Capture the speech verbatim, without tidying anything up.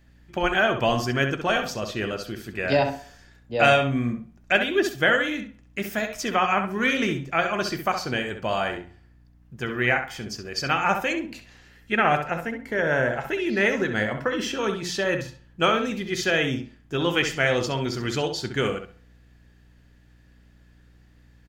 point out, Barnsley made the playoffs last year, lest we forget. Yeah, yeah. Um, and he was very effective. I, I'm really, I honestly fascinated by the reaction to this, and I, I think, you know, I, I think, uh, I think you nailed it, mate. I'm pretty sure you said not only did you say they love Ismaël as long as the results are good.